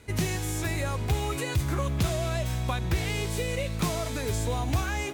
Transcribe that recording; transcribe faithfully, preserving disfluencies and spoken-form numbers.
Будет крутой, побейте рекорды, сломай